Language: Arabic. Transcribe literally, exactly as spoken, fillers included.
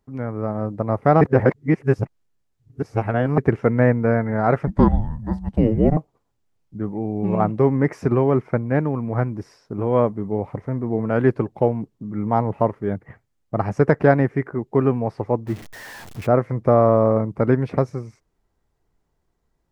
ده انا ده أنا فعلا جيت لسه لسه حنينة الفنان ده، يعني عارف انت الناس بتوع عمارة بيبقوا مم. عندهم ميكس اللي هو الفنان والمهندس، اللي هو بيبقوا حرفيا بيبقوا من علية القوم بالمعنى الحرفي يعني. فانا حسيتك يعني فيك كل المواصفات دي. مش عارف انت انت ليه مش حاسس.